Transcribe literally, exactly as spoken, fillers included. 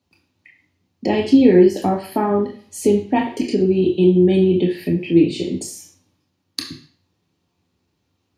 Ditheirs are found sympatrically in many different regions.